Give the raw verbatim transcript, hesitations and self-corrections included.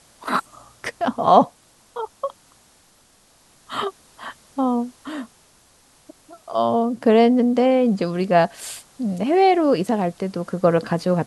그 어. 어. 어 그랬는데 인제 우리가 음 해외로 이사 갈 때도 그거를 가지고